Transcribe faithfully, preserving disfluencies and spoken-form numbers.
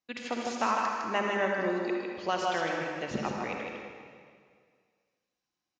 Food from the stock memory removed plus during this upgrade.